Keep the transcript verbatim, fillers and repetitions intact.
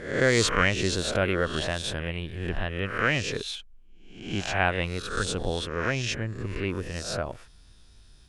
Various branches of study represent so many independent branches, each having its principles of arrangement complete within itself.